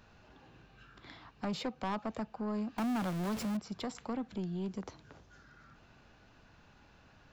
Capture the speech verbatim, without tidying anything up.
А еще папа такой, он на работе, он сейчас скоро приедет.